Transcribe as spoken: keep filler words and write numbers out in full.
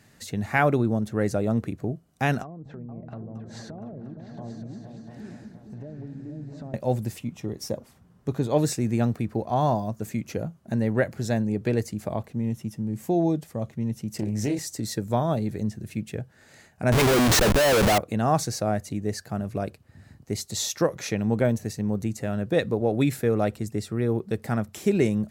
How do we want to raise our young people? And answering it alongside of the future itself. Because obviously the young people are the future and they represent the ability for our community to move forward, for our community to exist, to survive into the future. And I think what you said there about in our society, this kind of like this destruction, and we'll go into this in more detail in a bit, but what we feel like is this real, the kind of killing